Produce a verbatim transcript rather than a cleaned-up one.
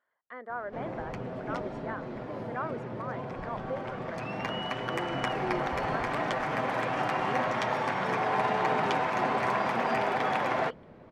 And I remember, even when I was young, when I was admired for not being a friend.